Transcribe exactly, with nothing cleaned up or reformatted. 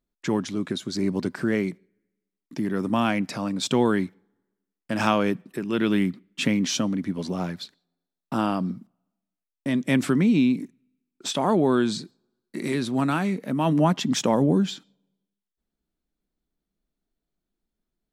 George Lucas was able to create Theater of the Mind, telling a story, and how it it literally changed so many people's lives. Um, and and for me, Star Wars is when I am I'm watching Star Wars,